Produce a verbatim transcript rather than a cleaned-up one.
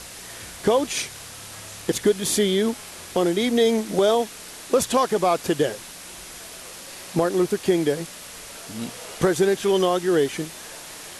Coach, it's good to see you on an evening. Well, let's talk about today. Martin Luther King Day, mm-hmm. presidential inauguration.